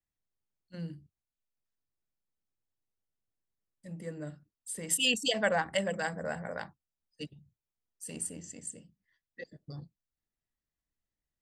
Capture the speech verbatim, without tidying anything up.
Mm, entiendo. Sí, sí, sí, es verdad, es verdad, es verdad, es verdad. Sí, sí, sí, sí, sí. Es verdad.